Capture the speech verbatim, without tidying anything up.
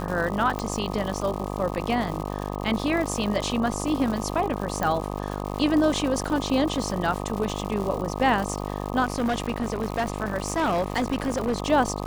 for her not to see Dennis Oglethorpe again, and here it seemed that she must see him in spite of herself, even though she was conscientious enough to wish to do what was best, not so much because it was best for herself, as because it was just